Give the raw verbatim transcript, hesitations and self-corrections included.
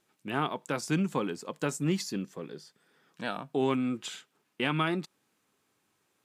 Ja, ob das sinnvoll ist, ob das nicht sinnvoll ist. Ja. Und er meint,